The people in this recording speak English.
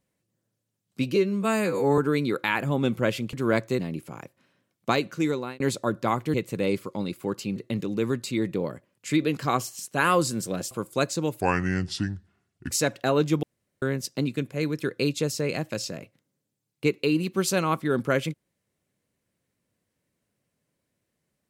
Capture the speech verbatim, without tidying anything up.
Begin by ordering your at-home impression kit direct at ninety-five. Bite Clear Aligners are doctor hit today for only fourteen dollars and delivered to your door. Treatment costs thousands less for flexible financing. Accept eligible insurance, and you can pay with your H S A F S A. Get eighty percent off your impression